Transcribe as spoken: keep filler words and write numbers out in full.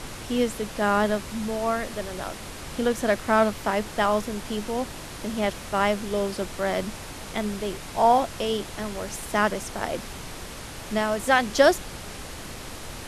He is the God of more than enough. He looks at a crowd of five thousand people, and he had five loaves of bread, and they all ate and were satisfied. Now, it's not just